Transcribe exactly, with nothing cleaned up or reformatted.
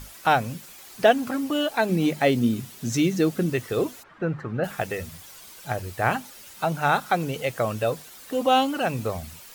आं दानफ्रोमबो आंनि आयनि जि जौखोन्दोखौ दोनथुमनो हादों आरो दा आंहा आंनि एकाउन्टाव गोबां रां दं।